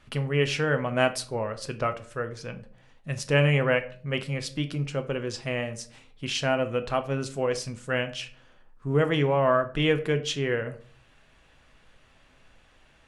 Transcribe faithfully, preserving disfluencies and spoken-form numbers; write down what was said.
We can reassure him on that score, said Doctor Ferguson. And standing erect, making a speaking trumpet of his hands, he shouted at the top of his voice in French, "Whoever you are, be of good cheer.